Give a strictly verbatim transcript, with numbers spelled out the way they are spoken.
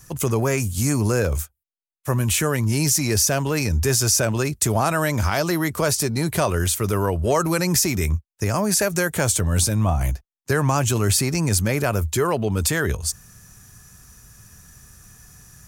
for the way you live. From ensuring easy assembly and disassembly to honoring highly requested new colors for their award-winning seating, they always have their customers in mind. Their modular seating is made out of durable materials